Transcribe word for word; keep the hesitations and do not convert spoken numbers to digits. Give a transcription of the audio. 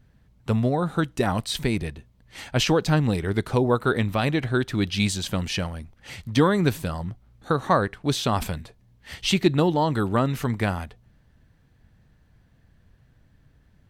The more her doubts faded. A short time later, the coworker invited her to a Jesus film showing. During the film, her heart was softened. She could no longer run from God.